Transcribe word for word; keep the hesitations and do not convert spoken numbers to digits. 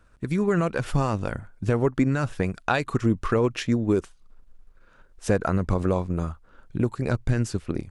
If you were not a father, there would be nothing I could reproach you with," said Anna Pavlovna, looking up pensively.